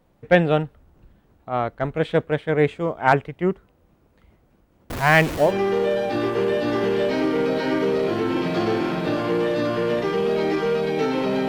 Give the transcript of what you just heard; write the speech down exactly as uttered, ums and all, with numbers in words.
depends on uh, compressor pressure ratio, altitude, and